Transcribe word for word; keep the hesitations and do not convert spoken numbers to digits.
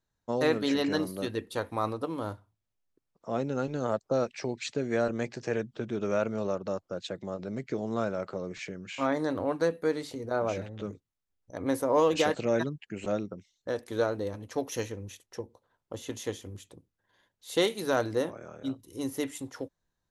Evet, Olmuyor çünkü birilerinden yanında. istiyordu hep çakma, anladın mı? Aynen aynen, hatta çoğu kişi de vermekte tereddüt ediyordu. Vermiyorlardı hatta çakma. Demek ki onunla alakalı bir şeymiş. Aynen, orada hep böyle şeyler var yani. Şaşırttım. Yani mesela o Shutter gerçekten, Island güzeldi. evet, güzeldi yani. Çok şaşırmıştım. Çok aşırı şaşırmıştım. Şey güzeldi. Bayağı ya. In- Inception çok